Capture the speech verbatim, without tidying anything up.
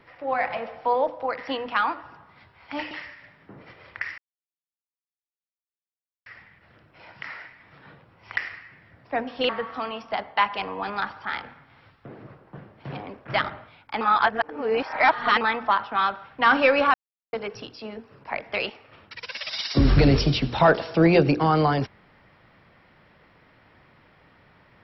for a full fourteen counts. Six, from here, the pony step back in one last time. And down. And now, we scrap handline flash mob. Now here we have to teach you part three. I'm going to teach you part three of the online